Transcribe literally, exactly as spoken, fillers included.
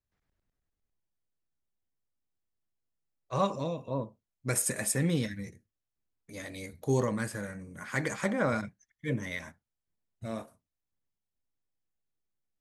اه اه اه بس اسامي يعني، يعني كورة مثلا، حاجة حاجة فينها يعني. اه